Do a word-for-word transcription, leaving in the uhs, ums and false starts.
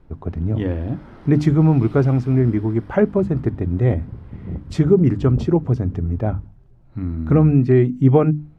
였거든요. 예. 근데 지금은 물가 상승률 미국이 팔 퍼센트대인데 지금 일 점 칠오 퍼센트입니다. 음. 그럼 이제 이번